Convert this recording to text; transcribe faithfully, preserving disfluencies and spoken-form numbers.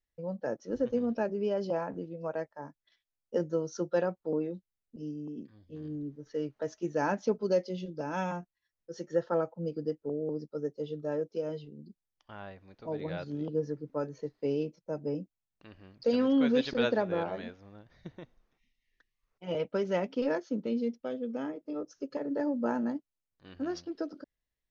Tem vontade. Se você tem Uhum, vontade de viajar, de vir morar cá, eu dou super apoio e, uhum. e você pesquisar. Se eu puder te ajudar, se você quiser falar comigo depois e poder te ajudar, eu te ajudo Ai, muito com algumas obrigado. dicas do que pode ser feito, tá bem? Uhum. Isso é Tem muito um coisa de visto de brasileiro trabalho. mesmo, né? É, pois é, aqui assim, tem gente para ajudar e tem outros que querem derrubar, né? Mas acho Uhum. que em todo